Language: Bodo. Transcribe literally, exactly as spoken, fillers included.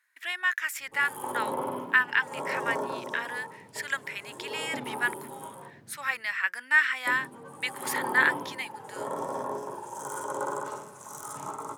ओमफ्राय माखासे दान उनाव आं आंनि खामानि आरो सोलोंथायनि गिलिर बिबानखौ सहायनो हागोन ना हाया बेखौ सानना आं गिनाय मोनदों।